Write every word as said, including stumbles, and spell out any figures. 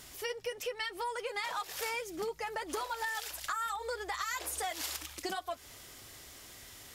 Fun kunt je mij volgen hè, op Facebook en bij Dommeland. Ah, onder de aardsten. Knop op